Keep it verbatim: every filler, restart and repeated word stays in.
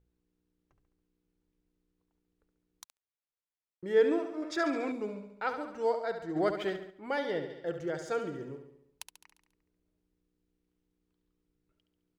Mienu nkyemu num ahodoɔ aduowɔtwe mayen aduasa mienu.